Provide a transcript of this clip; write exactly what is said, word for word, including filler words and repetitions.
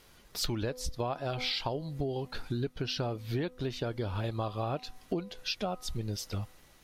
Zuletzt war er Schaumburg-Lippischer Wirklicher Geheimer Rat und Staatsminister.